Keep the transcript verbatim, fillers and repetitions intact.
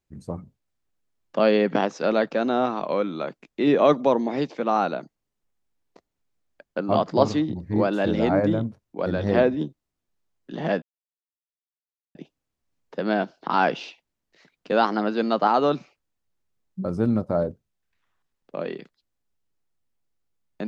صح. طيب هسألك انا، هقول لك ايه اكبر محيط في العالم؟ أكبر الاطلسي محيط ولا في الهندي العالم. ولا الهادي. الهادي؟ الهادي. تمام، عاش. كده احنا ما زلنا تعادل. ما زلنا تعادل. طيب